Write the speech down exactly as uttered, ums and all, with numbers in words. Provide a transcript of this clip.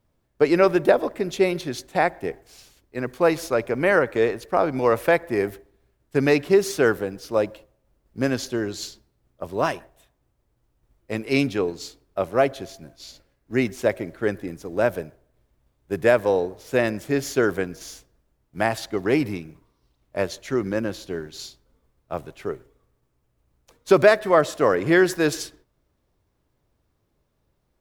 But you know, the devil can change his tactics. In a place like America, it's probably more effective to make his servants like ministers of light and angels of righteousness. Read Second Corinthians eleven. The devil sends his servants masquerading as true ministers of the truth. So back to our story. Here's this